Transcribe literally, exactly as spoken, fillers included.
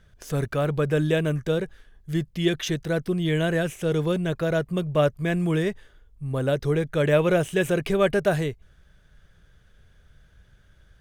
सरकार बदलल्यानंतर वित्तीय क्षेत्रातून येणाऱ्या सर्व नकारात्मक बातम्यांमुळे मला थोडे कड्यावर असल्यासारखे वाटत आहे.